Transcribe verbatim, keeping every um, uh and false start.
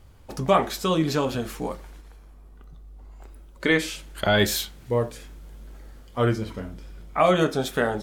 Op de bank, stel jullie zelf eens even voor. Chris. Gijs. Bart. Audio Transparent. Audio Transparent.